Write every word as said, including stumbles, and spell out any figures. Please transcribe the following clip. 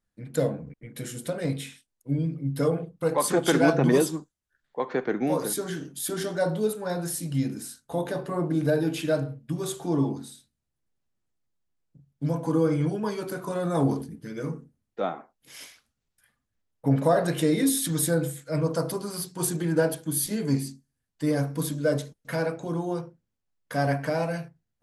Então, então justamente. Um, então, pra, Qual que se foi eu a tirar pergunta duas. mesmo? Qual que foi a Ó, pergunta? Se eu, jo- se eu jogar duas moedas seguidas, qual que é a probabilidade de eu tirar duas coroas? Uma coroa em uma e outra coroa na outra, entendeu? Tá. Concorda que é isso? Se você anotar todas as possibilidades possíveis, tem a possibilade cara-coroa, cara-cara.